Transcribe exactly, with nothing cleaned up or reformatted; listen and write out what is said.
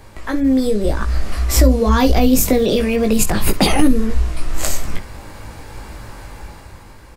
Amelia, so why are you stealing everybody's stuff?